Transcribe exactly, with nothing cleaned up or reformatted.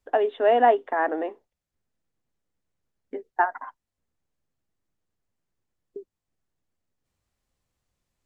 habichuela y carne. Está.